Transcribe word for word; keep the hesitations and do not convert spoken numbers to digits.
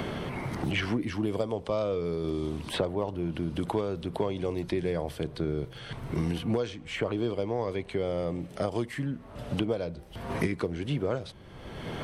Je voulais, je voulais vraiment pas euh, savoir de, de, de, quoi, de quoi il en était l'air en fait. Euh, moi je suis arrivé vraiment avec un, un recul de malade. Et comme je dis, bah, voilà.